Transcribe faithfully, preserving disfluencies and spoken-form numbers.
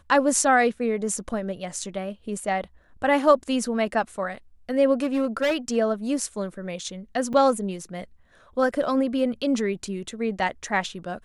"I was sorry for your disappointment yesterday," he said, "but I hope these will make up for it, and they will give you a great deal of useful information as well as amusement, while it could only be an injury to you to read that trashy book."